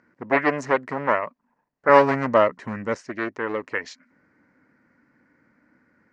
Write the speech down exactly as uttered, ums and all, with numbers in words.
The brigands had come out, prowling about to investigate their location.